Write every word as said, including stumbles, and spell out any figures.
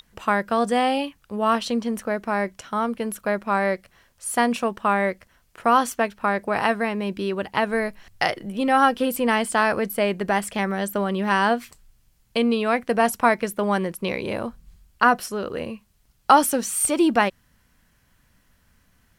park all day. Washington Square Park, Tompkins Square Park, Central Park, Prospect Park, wherever it may be, whatever. Uh, you know how Casey Neistat would say the best camera is the one you have? In New York, the best park is the one that's near you. Absolutely. Also, City Bike.